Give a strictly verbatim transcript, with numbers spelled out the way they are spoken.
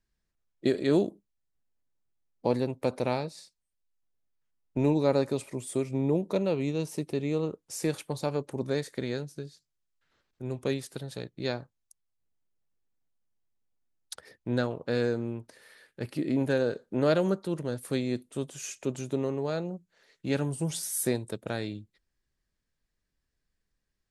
Eu, eu, olhando para trás, no lugar daqueles professores, nunca na vida aceitaria ser responsável por dez crianças num país estrangeiro. Yeah. Não, hum, aqui ainda não era uma turma, foi todos, todos do nono ano e éramos uns sessenta para aí.